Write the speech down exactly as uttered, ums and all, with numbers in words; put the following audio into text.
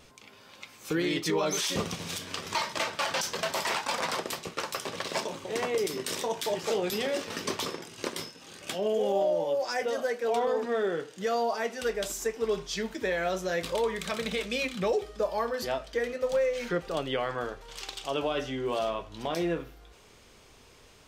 Three, two, one, shoot! Hey! You still in here? Oh, I did like a armor. Little, yo, I did like a sick little juke there. I was like, oh, you're coming to hit me? Nope, the armor's yep. getting in the way. Tripped on the armor. Otherwise, you uh, might have